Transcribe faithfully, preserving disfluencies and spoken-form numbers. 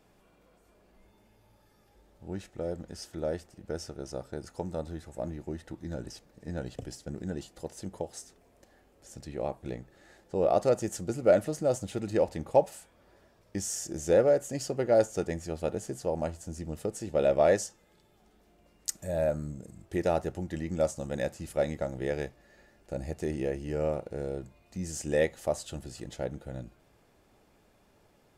Ruhig bleiben ist vielleicht die bessere Sache. Es kommt natürlich darauf an, wie ruhig du innerlich, innerlich bist. Wenn du innerlich trotzdem kochst, bist du natürlich auch abgelenkt. So, Arthur hat sich jetzt ein bisschen beeinflussen lassen, schüttelt hier auch den Kopf. Ist selber jetzt nicht so begeistert. Denkt sich, was war das jetzt? Warum mache ich jetzt eine siebenundvierzig? Weil er weiß, ähm, Peter hat ja Punkte liegen lassen und wenn er tief reingegangen wäre, dann hätte er hier äh, dieses Lag fast schon für sich entscheiden können.